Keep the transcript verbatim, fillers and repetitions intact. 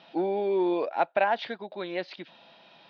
O a prática que eu conheço que